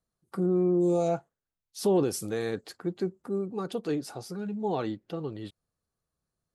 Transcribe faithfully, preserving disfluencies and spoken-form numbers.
僕は、そうですね。トゥクトゥク、まあちょっとさすがにもうあれ行ったのに